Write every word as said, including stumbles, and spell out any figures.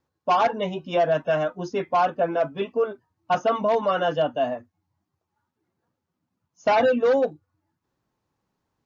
पार नहीं किया रहता है, उसे पार करना बिल्कुल असंभव माना जाता है। सारे लोग